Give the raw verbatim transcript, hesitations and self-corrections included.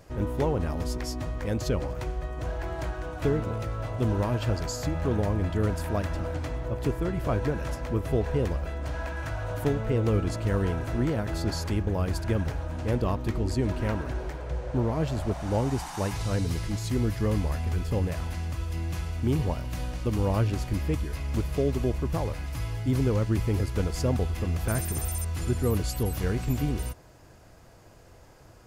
and flow analysis, and so on. Thirdly, the Mirage has a super long endurance flight time, up to thirty-five minutes with full payload. Full payload is carrying three axis stabilized gimbal and optical zoom camera. Mirage is with longest flight time in the consumer drone market until now. Meanwhile, the Mirage is configured with foldable propeller. Even though everything has been assembled from the factory, the drone is still very convenient.